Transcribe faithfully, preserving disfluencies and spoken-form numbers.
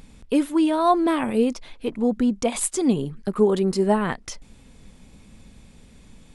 If we are married, it will be destiny, according to that.